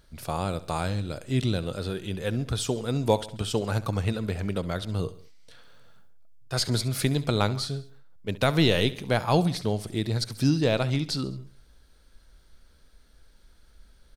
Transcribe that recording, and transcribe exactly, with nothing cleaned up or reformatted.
min far eller dig, eller et eller andet, altså en anden person, en anden voksen person, og han kommer hen og vil have min opmærksomhed. Der skal man sådan finde en balance, men der vil jeg ikke være afvisende over for Eddie. Han skal vide, at jeg er der hele tiden.